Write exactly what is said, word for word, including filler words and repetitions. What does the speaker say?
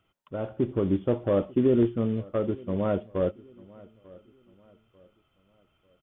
وقتی پلیسا پارتی دلشون میخواد و شما از پارتی